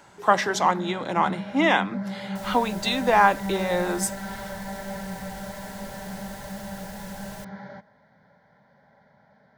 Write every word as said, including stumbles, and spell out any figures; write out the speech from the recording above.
pressures on you and on him. How we do that is